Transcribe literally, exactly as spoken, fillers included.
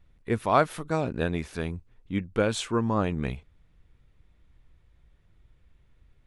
If I've forgotten anything, you'd best remind me.